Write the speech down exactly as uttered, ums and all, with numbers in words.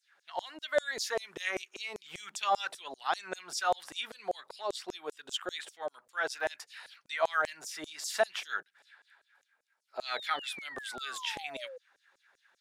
On the very same day in Utah, to align themselves even more closely with the disgraced former president, the R N C censured uh, Congress members Liz Cheney